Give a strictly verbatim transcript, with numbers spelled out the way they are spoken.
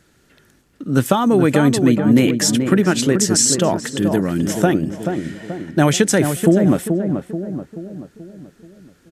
The farmer we're going to meet next pretty much lets his stock do their own thing. Now, I should say former.